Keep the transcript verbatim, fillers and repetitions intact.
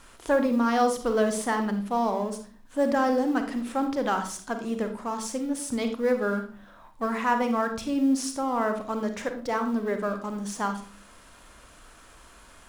Thirty miles below Salmon Falls, the dilemma confronted us of either crossing the Snake River or having our team starve on the trip down the river on the south.